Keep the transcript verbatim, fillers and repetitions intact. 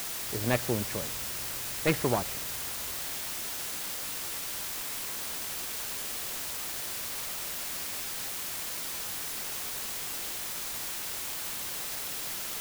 is an excellent choice. Thanks for watching.